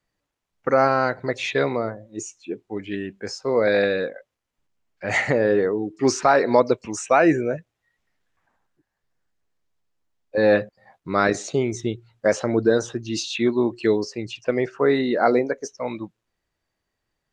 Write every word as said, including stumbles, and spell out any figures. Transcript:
Pra, como é que chama esse tipo de pessoa? É, é o plus size, moda plus size, né? É, mas sim, sim. Essa mudança de estilo que eu senti também foi, além da questão do